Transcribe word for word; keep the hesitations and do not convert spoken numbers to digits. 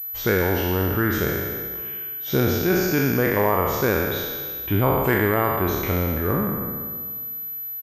sales were increasing. Since this didn't make a lot of sense, to help figure out this conundrum,